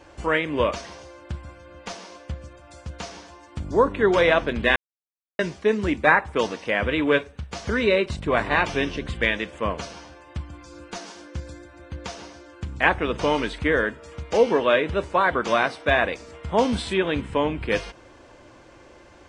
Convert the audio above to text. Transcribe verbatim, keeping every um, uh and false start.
frame look. Work your way up and down and thinly backfill the cavity with three eighths to a half inch expanded foam. After the foam is cured, overlay the fiberglass batting. Home sealing foam kits